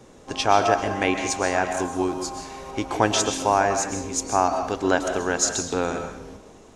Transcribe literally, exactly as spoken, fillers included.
the charger and made his way out of the woods. He quenched the fires in his path, but left the rest to burn.